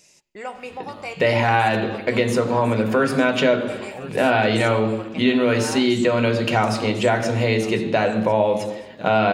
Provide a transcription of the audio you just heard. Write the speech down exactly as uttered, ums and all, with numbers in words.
they had against Oklahoma in the first matchup. Uh, you know, you didn't really see Dylan Ozakowski and Jackson Hayes get that involved. Uh,